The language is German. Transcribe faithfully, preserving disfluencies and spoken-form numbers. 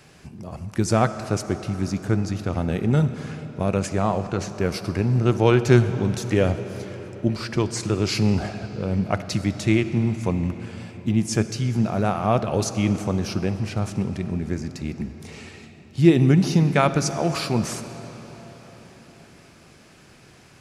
Ja, gesagt, respektive Sie können sich daran erinnern, war das Jahr auch das der Studentenrevolte und der umstürzlerischen äh, Aktivitäten von Initiativen aller Art, ausgehend von den Studentenschaften und den Universitäten. Hier in München gab es auch schon